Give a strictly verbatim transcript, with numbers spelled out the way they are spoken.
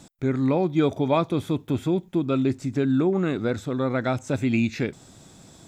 per l'odio covato sotto sotto dal zitellone verso la ragazza felice.